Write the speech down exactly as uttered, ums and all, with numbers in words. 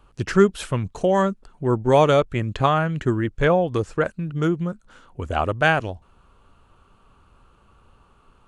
The troops from Corinth were brought up in time to repel the threatened movement without a battle.